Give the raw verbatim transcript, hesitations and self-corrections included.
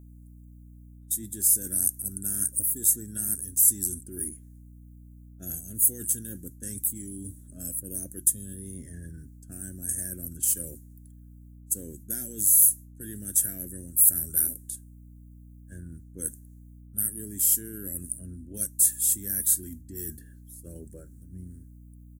she just said, I, I'm not officially not in season three. Uh, unfortunate, but thank you uh, for the opportunity and time I had on the show. So that was pretty much how everyone found out. And but not really sure on, on what she actually did. So, but I mean,